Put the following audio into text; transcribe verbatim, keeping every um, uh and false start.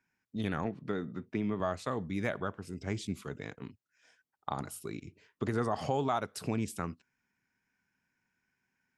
You know, the the theme of our show, be that representation for them, honestly, because there's a whole lot of twenty something